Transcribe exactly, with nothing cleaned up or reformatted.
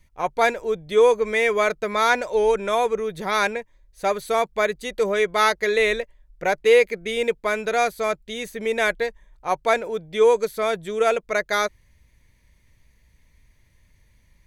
अपन उद्योगमे वर्तमान ओ नव रुझान सबसँ परिचित होयबाक लेल प्रत्येक दिन पन्द्रह सँ तीस मिनट अपन उद्योगसँ जुड़ल प्रकाश।